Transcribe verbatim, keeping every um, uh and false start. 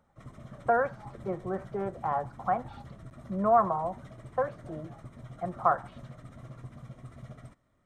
Thirst is listed as quenched, normal, thirsty, and parched.